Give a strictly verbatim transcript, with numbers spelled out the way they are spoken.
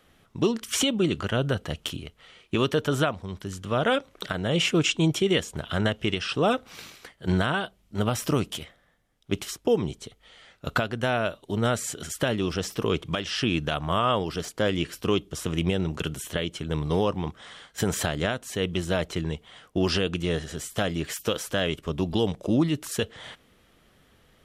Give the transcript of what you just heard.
Был, все были города такие. И вот эта замкнутость двора, она еще очень интересна. Она перешла на новостройки. Ведь вспомните, когда у нас стали уже строить большие дома, уже стали их строить по современным градостроительным нормам, с инсоляцией обязательной, уже где стали их ставить под углом к улице,